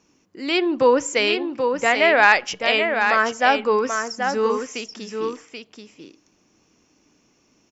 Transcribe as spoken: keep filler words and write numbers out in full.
Lim Bo Seng, Danaraj, and Masagos Zulkifli.